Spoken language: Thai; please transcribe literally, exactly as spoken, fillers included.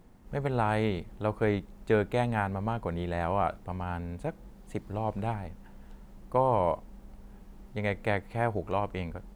ไม่เป็นไรเราเคยเจอแก้งานมามากกว่านี้แล้วอ่ะประมาณสักสิบรอบได้ก็ยังไงแกแค่หกรอบเองก็